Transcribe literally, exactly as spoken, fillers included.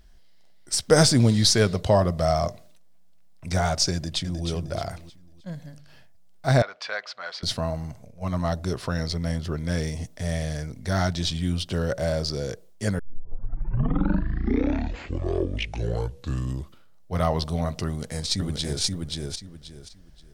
especially when you said the part about God said that you will die. Mm-hmm. I had a text message from one of my good friends. Her name's Renee, and God just used her as a inner. What I was going through, what I was going through, and she would just, she would just, she would just, she would just.